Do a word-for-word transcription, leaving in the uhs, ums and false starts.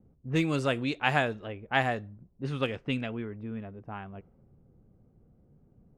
the thing was like we I had like I had this was like a thing that we were doing at the time. Like